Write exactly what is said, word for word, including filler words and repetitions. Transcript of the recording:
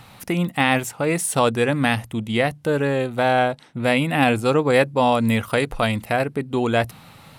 این ارزهای صادره محدودیت داره و و این ارزها رو باید با نرخ‌های پایین‌تر به دولت